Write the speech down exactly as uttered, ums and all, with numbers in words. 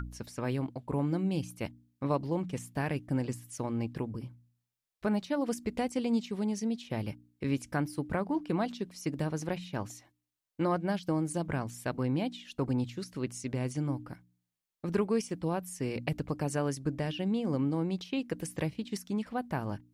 в своем укромном месте, в обломке старой канализационной трубы. Поначалу воспитатели ничего не замечали, ведь к концу прогулки мальчик всегда возвращался. Но однажды он забрал с собой мяч, чтобы не чувствовать себя одиноко. В другой ситуации это показалось бы даже милым, но мячей катастрофически не хватало,